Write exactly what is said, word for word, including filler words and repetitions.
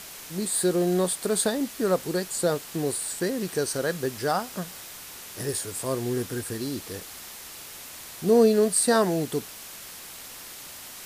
Vissero il nostro esempio, la purezza atmosferica sarebbe già le sue formule preferite. Noi non siamo utopisti.